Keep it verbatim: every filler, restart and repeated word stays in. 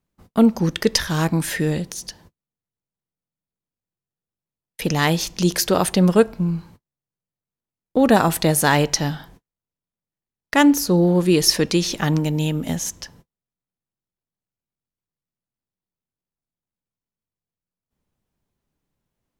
und gut getragen fühlst. Vielleicht liegst du auf dem Rücken oder auf der Seite, ganz so, wie es für dich angenehm ist.